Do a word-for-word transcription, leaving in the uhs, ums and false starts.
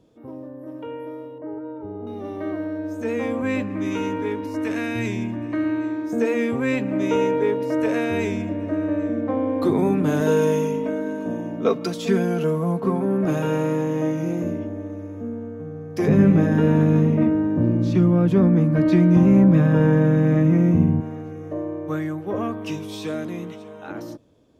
Stay with me, baby, stay. Stay with me, baby, stay. Của mày lúc ta chưa đủ của mày. Để mày 지워줘 mình ở chính ý mày. When your world keeps shining, I